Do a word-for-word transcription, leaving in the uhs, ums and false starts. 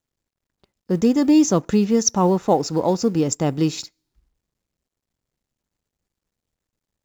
A database of previous power faults will also be established.